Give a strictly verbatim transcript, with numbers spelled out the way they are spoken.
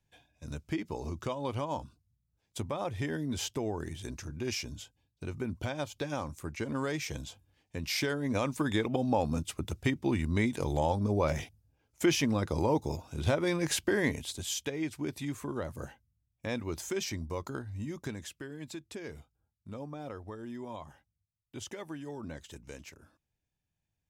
and the people who call it home. It's about hearing the stories and traditions that have been passed down for generations and sharing unforgettable moments with the people you meet along the way. Fishing like a local is having an experience that stays with you forever. And with Fishing Booker, you can experience it too, no matter where you are. Discover your next adventure.